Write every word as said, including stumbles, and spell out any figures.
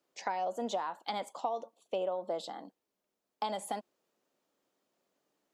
trials in Jeff, and it's called Fatal Vision. And essentially